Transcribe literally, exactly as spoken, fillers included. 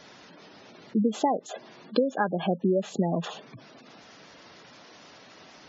Besides, those are the happiest smells.